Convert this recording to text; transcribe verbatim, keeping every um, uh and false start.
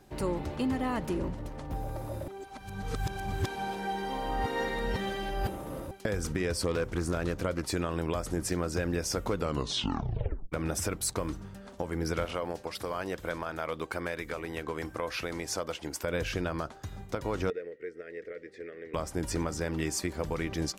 In radio. S B S odaje priznanje tradicionalnim vlasnicima zemlje sa koje danas na srpskom. Ovim izražavamo poštovanje prema narodu Kamerigal i njegovim prošlim i sadašnjim starešinama. Također odajemo priznanje tradicionalnim vlasnicima zemlje i svih aboriđinskih